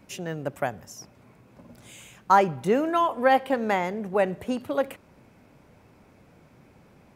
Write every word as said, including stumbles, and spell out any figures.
in the premise. I do not recommend when people are